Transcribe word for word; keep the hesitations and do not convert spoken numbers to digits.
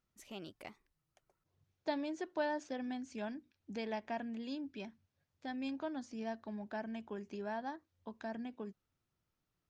transgénica. También se puede hacer mención de la carne limpia, también conocida como carne cultivada o carne cultivada.